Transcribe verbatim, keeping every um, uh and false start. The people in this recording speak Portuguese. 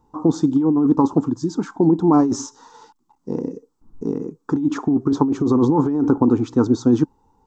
conseguir ou não evitar os conflitos. Isso acho que ficou muito mais é, é, crítico, principalmente nos anos noventa, quando a gente tem as missões de